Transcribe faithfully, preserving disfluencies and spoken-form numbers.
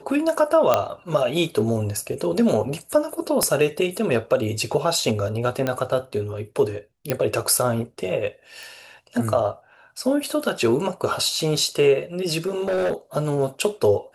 得意な方は、まあいいと思うんですけど、でも立派なことをされていてもやっぱり自己発信が苦手な方っていうのは一方でやっぱりたくさんいて、なうん。んかそういう人たちをうまく発信して、で自分もあのちょっと